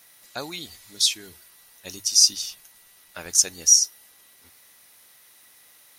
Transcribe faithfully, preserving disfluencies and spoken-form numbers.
Ah oui, monsieur, elle est ici, avec sa nièce.